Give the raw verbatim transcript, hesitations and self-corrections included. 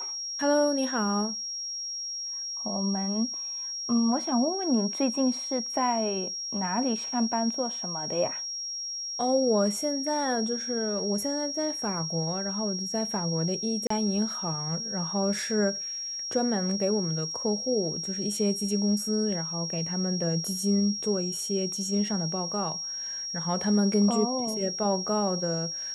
Hello，你好。我们嗯，我想问问你最近是在哪里上班做什么的呀？哦，我现在就是我现在在法国，然后我就在法国的一家银行，然后是专门给我们的客户，就是一些基金公司，然后给他们的基金做一些基金上的报告，然后他们根据这些哦，报告的